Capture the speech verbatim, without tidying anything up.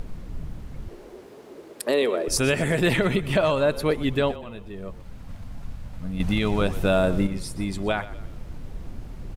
Anyway, so there, there we go. That's what you don't want to do when you deal with uh, these these whack